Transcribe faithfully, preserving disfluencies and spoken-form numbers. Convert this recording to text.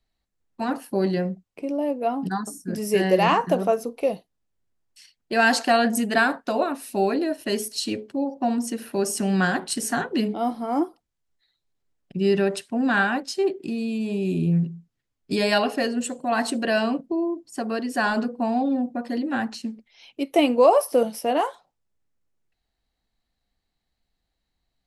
com a folha. Que legal. Nossa, é. Desidrata? Faz o quê? Eu acho que ela desidratou a folha, fez tipo como se fosse um mate, sabe? Aham. Virou tipo um mate e, e aí ela fez um chocolate branco saborizado com, com aquele mate. E tem gosto? Será?